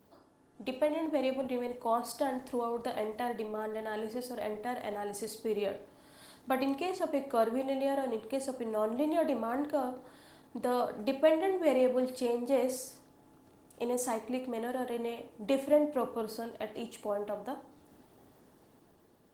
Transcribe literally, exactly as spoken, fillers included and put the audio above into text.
Dependent variable remain constant throughout the entire demand analysis or entire analysis period. But in case of a curvilinear and in case of a nonlinear demand curve, the dependent variable changes in a cyclic manner or in a different proportion at each point of the